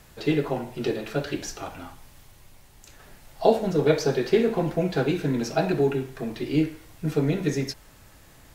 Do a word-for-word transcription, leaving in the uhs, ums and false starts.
Telekom Internetvertriebspartner. Auf unserer Webseite telekom punkt tarif Bindestrich angebote punkt de informieren wir Sie